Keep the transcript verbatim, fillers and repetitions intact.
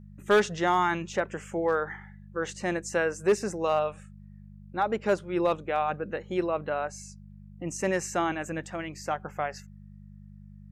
First John chapter four, verse ten, it says, "This is love, not because we loved God, but that He loved us and sent His Son as an atoning sacrifice."